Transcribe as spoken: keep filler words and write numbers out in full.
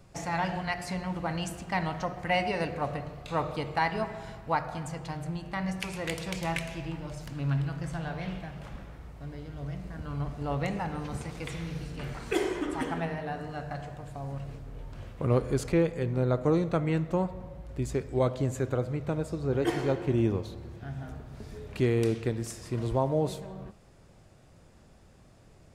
alguna acción urbanística en otro predio del propietario o a quien se transmitan estos derechos ya adquiridos. Me imagino que es a la venta, cuando ellos lo vendan o no lo vendan, o no sé qué significa. Sácame de la duda, Tacho, por favor. Bueno, es que en el acuerdo de ayuntamiento dice o a quien se transmitan esos derechos ya adquiridos. Ajá. Que, que si nos vamos